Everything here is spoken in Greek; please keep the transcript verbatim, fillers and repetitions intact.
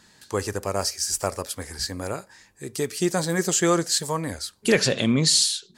που έχετε παράσχει στις startups μέχρι σήμερα και ποιοι ήταν συνήθως οι όροι της συμφωνίας? Κοίταξε, εμείς